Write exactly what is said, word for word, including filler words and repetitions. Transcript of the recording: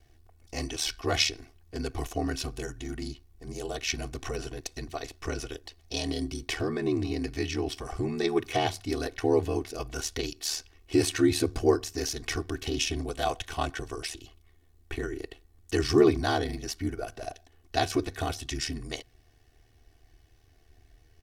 and discretion in the performance of their duty in the election of the president and vice president, and in determining the individuals for whom they would cast the electoral votes of the states. History supports this interpretation without controversy. Period. There's really not any dispute about that. That's what the Constitution meant.